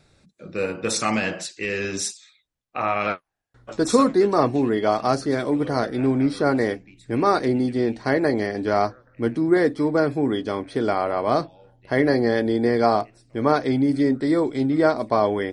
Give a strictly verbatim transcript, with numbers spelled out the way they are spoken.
the the summit is uh the two tema muriga ASEAN Okata Indonesia ne Myanmar Indonesian Thaiနိုင်ငံကြားမတူတဲ့ကြိုးပမ်းမှုတွေကြောင့်ဖြစ်လာတာပါထိုင်းနိုင်ငံအနေနဲ့ကမြန်မာအိန္ဒိယတရုတ်အိန္ဒိယအပါအဝင်